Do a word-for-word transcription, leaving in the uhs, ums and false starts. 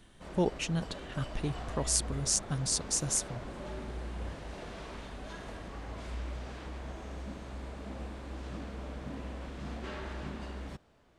fortunate, happy, prosperous and successful.